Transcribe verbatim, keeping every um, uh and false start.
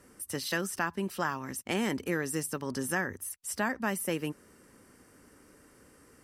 to show-stopping flowers and irresistible desserts. Start by saving